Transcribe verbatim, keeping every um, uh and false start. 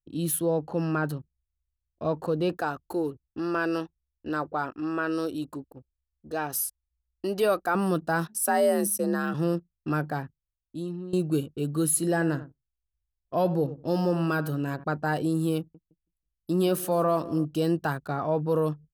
isi ọkụ mmadụ ọkụ dịka coal, mmanụ nakwa mmanụ ikuku gas. Ndị ọkammụta sayensị na-ahụ maka ihu igwe egosila na ọ bụ ụmụ mmadụ na-akpata ihe ihe fọrọ nke nta ka ọ bụrụ